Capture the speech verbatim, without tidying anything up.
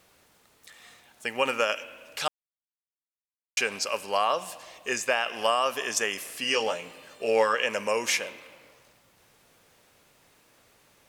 I think one of the conceptions of love is that love is a feeling or an emotion.